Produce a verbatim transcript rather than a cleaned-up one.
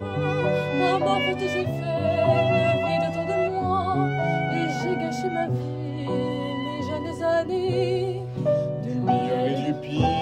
Par ma faute j'ai fait vide tant de moi et j'ai gâché ma vie, mes jeunes années de miel et du pire.